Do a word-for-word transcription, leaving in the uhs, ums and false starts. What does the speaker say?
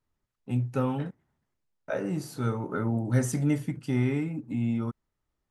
Então, é isso. Eu, eu ressignifiquei e